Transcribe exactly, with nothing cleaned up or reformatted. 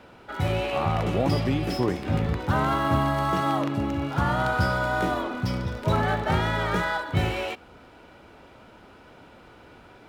I wanna be free. Oh, oh, what about me?